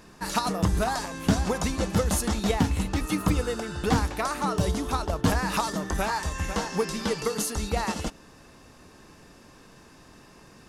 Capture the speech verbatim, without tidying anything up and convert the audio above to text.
Holla back, where the adversity at? If you feeling in black, I holla, you holla back. Holla back, where the adversity at?